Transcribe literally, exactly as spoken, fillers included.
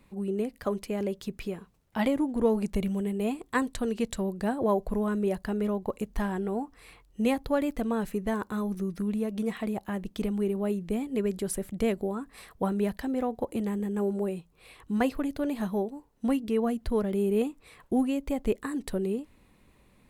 Gwine kaunti ya Laikipia. Arĩ rungu rwa ũgitĩri mũnene, Anton Gitonga wa ũkũrũ wa mĩaka mĩrongo ĩtano nĩ atwarĩte maabithaa a ũthuthuria nginya harĩa athikire mwĩrĩ wa ithe nĩwe Joseph Ndegwa wa mĩaka mĩrongo ĩnana na ũmwe. Maihũrĩtwo nĩ hahũ, mũingĩ wa itũũra rĩrĩ ugĩte atĩ Anthony